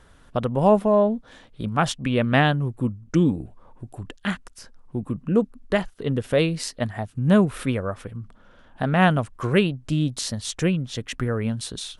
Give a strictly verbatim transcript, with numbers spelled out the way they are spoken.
But above all, he must be a man who could do, who could act, who could look death in the face and have no fear of him. A man of great deeds and strange experiences.